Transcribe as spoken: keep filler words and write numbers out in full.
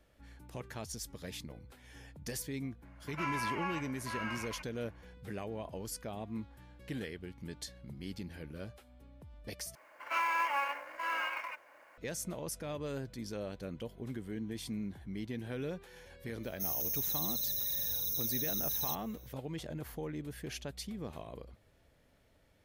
Podcast ist Berechnung. Deswegen regelmäßig, unregelmäßig an dieser Stelle blaue Ausgaben, gelabelt mit Medienhölle Backstage. Ersten Ausgabe dieser dann doch ungewöhnlichen Medienhölle während einer Autofahrt. Und Sie werden erfahren, warum ich eine Vorliebe für Stative habe.